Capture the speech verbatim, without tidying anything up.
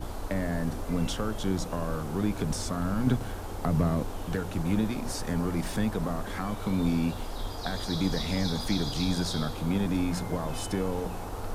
And when churches are really concerned about their communities and really think about how can we actually be the hands and feet of Jesus in our communities while still